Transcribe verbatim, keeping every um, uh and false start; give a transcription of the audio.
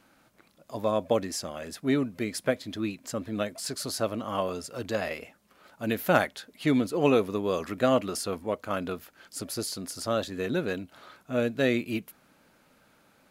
of our body size, we would be expecting to eat something like six or seven hours a day. And in fact, humans all over the world, regardless of what kind of subsistence society they live in, uh, they eat